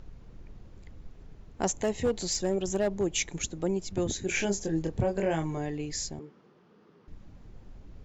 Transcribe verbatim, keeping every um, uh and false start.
Оставь отзыв своим разработчикам, чтобы они тебя усовершенствовали до программы, Алиса.